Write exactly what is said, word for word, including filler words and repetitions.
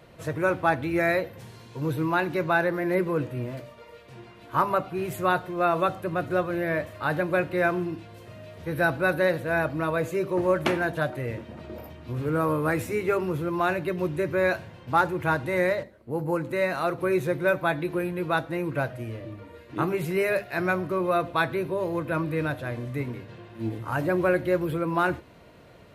Secular party है वो मुसलमान के बारे में नहीं बोलती हैं। हम अब इस वक्त वक्त मतलब आजमगढ़ के हम अपना अपना वैसी को वोट देना चाहते हैं। वैसी जो मुसलमान के मुद्दे पे बात उठाते हैं वो बोलते हैं और कोई सेकुलर पार्टी कोई नहीं बात नहीं उठाती है। हम इसलिए एमएम को पार्टी को वोट हम देना चाहेंगे देंगे। आजमगढ़ के मुसलमान